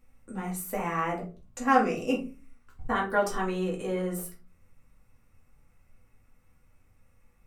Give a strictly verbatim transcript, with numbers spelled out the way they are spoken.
my sad tummy. Sad girl tummy is